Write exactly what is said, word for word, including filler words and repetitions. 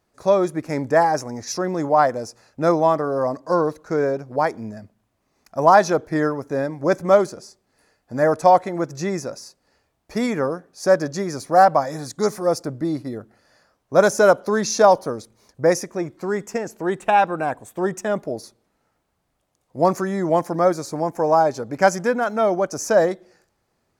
Clothes became dazzling, extremely white, as no launderer on earth could whiten them. Elijah appeared with them with Moses, and they were talking with Jesus. Peter said to Jesus, "Rabbi, it is good for us to be here. Let us set up three shelters, basically three tents, three tabernacles, three temples. One for you, one for Moses, and one for Elijah." Because he did not know what to say,